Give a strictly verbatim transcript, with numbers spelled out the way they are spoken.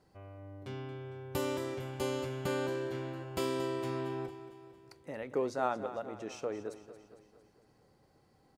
And it goes on, but let me just show you this.